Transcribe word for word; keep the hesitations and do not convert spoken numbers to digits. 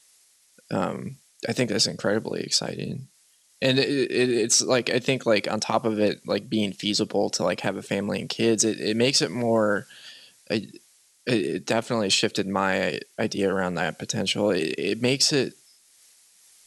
um, I think that's incredibly exciting. And it, it, it's like, I think like on top of it, like being feasible to like have a family and kids, it, it makes it more, it, it definitely shifted my idea around that potential. It, it makes it